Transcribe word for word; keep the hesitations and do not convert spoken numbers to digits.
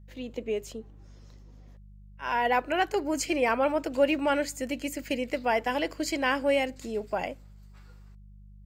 ফ্রিতে পেয়েছি। আর আপনারা তো বুঝেনি, আমার মতো গরিব মানুষ যদি কিছু ফ্রিতে পায় তাহলে খুশি না হয়ে আর কি উপায়।